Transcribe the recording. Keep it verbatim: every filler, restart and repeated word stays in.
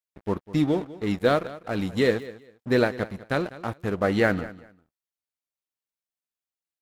deportivo Heydar Aliyev de la capital azerbaiyana.